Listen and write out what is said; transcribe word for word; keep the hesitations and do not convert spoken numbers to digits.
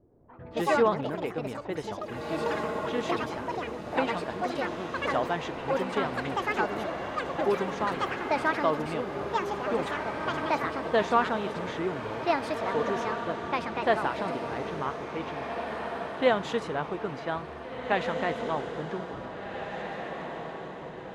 只希望你能给个免费的小红心，支持一下，非常感谢。小半是瓶中这样的面糊做的，锅中刷油，倒入面糊，用法，再刷上一层食用油，锁住水分，再撒上点白芝麻和黑芝麻，这样吃起来会更香。盖上盖子烙五分钟。